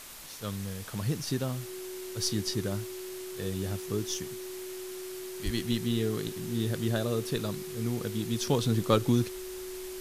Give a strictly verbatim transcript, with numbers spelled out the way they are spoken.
som øh, kommer hen til dig og siger til dig, øh, jeg har fået et syn. Vi, vi, vi, er jo, vi, har, vi har allerede talt om nu, at vi, vi tror sådan set godt, at Gud